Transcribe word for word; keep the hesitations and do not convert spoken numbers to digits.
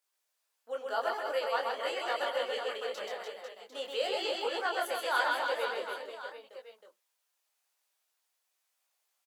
உன் கவனக்குறைவால் நிறைய தவறுகள் ஏற்படுகின்றன. நீ வேலையை ஒழுங்காக செய்ய ஆரம்பிக்க வேண்டும்.